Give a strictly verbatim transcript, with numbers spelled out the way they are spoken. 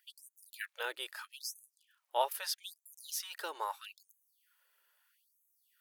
घटना की खबर से ऑफिस में किसी का माहौल